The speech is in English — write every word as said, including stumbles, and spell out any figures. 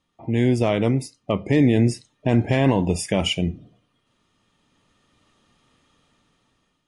news items, opinions, and panel discussion.